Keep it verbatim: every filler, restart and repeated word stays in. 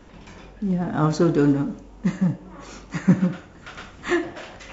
ya I also don't know